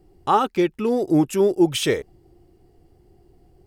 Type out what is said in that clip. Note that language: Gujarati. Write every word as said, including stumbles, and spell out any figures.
આ કેટલું ઊંચું ઊગશે